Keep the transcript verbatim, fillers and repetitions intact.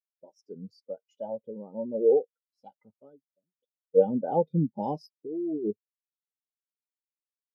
Boston stretched out around the walk, sacrificed, round out and past all.